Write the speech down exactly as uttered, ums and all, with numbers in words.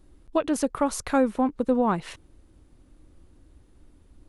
What does a cross cove want with a wife?